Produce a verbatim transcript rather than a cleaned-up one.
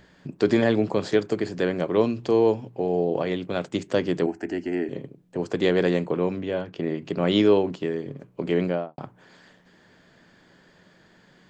¿Tú tienes algún concierto que se te venga pronto o hay algún artista que te gustaría que te gustaría ver allá en Colombia que, que no ha ido o que, o que venga